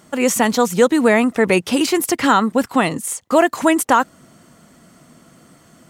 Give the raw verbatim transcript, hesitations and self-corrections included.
The essentials you'll be wearing for vacations to come with Quince. Go to quince dot com.